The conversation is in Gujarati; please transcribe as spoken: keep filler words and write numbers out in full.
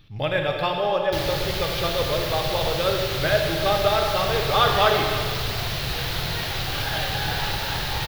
મને નકામો અને ઉતરતી કક્ષાનો બલ્બ આપવા બદલ મેં દુકાનદાર સામે રાડ પાડી.